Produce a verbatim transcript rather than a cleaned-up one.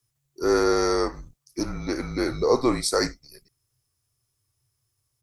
آه، اللي اللي- اللي قدر يساعدني يعني.